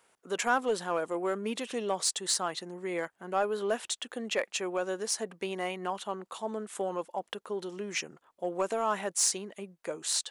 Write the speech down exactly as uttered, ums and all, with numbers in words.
The travellers, however, were immediately lost to sight in the rear, and I was left to conjecture whether this had been a not uncommon form of optical delusion, or whether I had seen a ghost.